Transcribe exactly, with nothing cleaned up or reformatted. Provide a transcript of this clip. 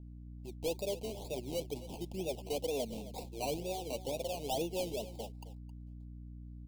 Hipòcrates seguia el principi dels quatre elements: l'aire, la terra, l'aigua i el foc.